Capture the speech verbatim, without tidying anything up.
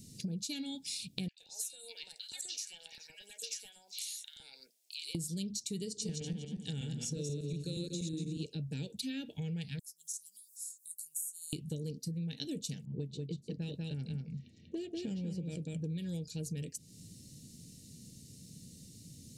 to my channel, and also my other channel. I have another channel. Um, is linked to this channel. Uh, so you go to the About tab on my actual channel, you can see the link to the, my other channel, which, which is about, about um, that channel is about, about the mineral cosmetics.